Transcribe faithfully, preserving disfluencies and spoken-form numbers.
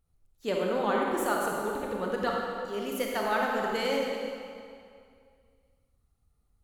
எவனோ அழுக்கு சாக்ஸ போட்டுக்கிட்டு வந்துட்டான். எலி செத்த வாட வருது.